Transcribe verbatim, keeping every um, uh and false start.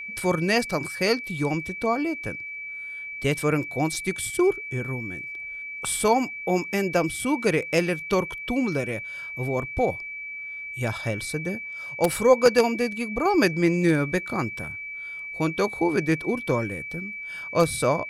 Voor nästan helt gömt i toaletten. Det var en konststycksur i rummet. Som om en dammsugare eller torktumlare var på. Jag hälsade och frågade om det gick bra med min nya bekanta. Hon tog huvudet ur toaletten och sa